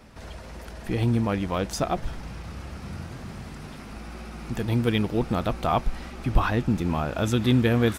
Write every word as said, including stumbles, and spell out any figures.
Wir hängen hier mal die Walze ab. Und dann hängen wir den roten Adapter ab. Wir behalten den mal. Also den werden wir jetzt